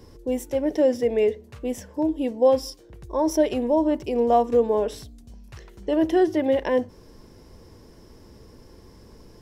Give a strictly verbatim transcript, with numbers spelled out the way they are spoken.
with Demet Özdemir, with whom he was also involved in love rumors. Demet Özdemir and